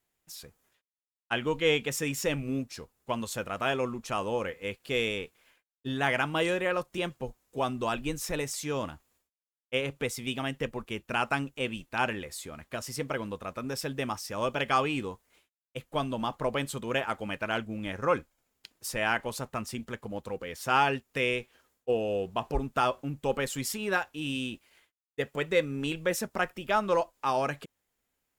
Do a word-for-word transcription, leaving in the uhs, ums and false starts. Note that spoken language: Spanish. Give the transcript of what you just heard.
Algo que, que se dice mucho cuando se trata de los luchadores es que la gran mayoría de los tiempos, cuando alguien se lesiona, es específicamente porque tratan evitar lesiones. Casi siempre cuando tratan de ser demasiado precavidos, es cuando más propenso tú eres a cometer algún error. Sea cosas tan simples como tropezarte o vas por un, un tope suicida y después de mil veces practicándolo, ahora es que